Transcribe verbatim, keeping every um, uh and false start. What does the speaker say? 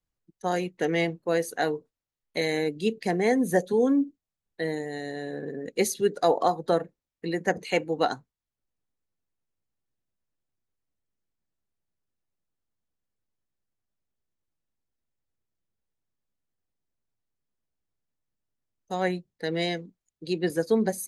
طيب تمام كويس أوي. آه جيب كمان زيتون، آه اسود او اخضر، اللي انت بتحبه بقى. طيب تمام. جيب الزيتون بس